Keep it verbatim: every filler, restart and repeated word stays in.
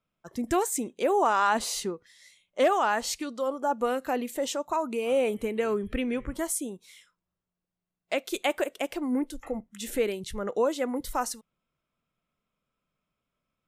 Então, assim, eu acho... Eu acho que o dono da banca ali fechou com alguém, entendeu? Imprimiu, porque, assim... É que é, é, que é muito diferente, mano. Hoje é muito fácil...